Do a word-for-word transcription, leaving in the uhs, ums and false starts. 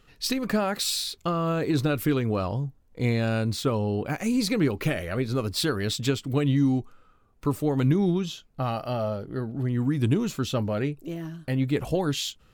Stephen Cox uh, is not feeling well, and so uh, he's going to be okay. I mean, it's nothing serious. Just when you perform a news, uh, uh, or when you read the news for somebody, yeah. and you get hoarse,